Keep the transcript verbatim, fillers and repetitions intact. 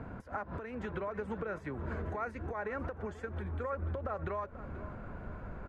apreende drogas no Brasil. Quase quarenta por cento de toda a droga